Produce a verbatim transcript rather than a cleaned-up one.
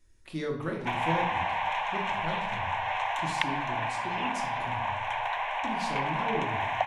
Kyo greatly frightened, looked about him to see whence the voice had come, but he saw no one.